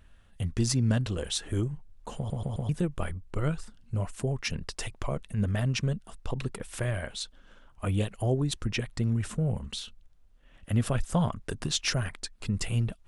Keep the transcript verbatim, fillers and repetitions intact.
and busy meddlers who, call either by birth nor fortune to take part in the management of public affairs, are yet always projecting reforms. And if I thought that this tract contained